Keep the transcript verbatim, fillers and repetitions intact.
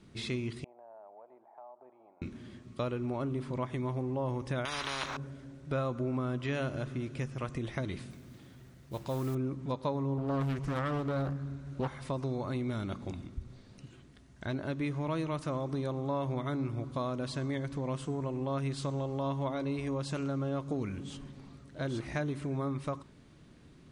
شيخنا وللحاضرين. قال المؤلف رحمه الله تعالى: باب ما جاء في كثرة الحلف. وقول, وقول الله تعالى: واحفظوا أيمانكم. عن أبي هريرة رضي الله عنه قال: سمعت رسول الله صلى الله عليه وسلم يقول: الحلف منفق